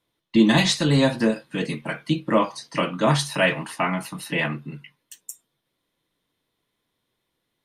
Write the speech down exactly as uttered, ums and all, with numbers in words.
Dy nijssteleafde wurdt yn praktyk brocht troch it gastfrij ûntfangen fan frjemden.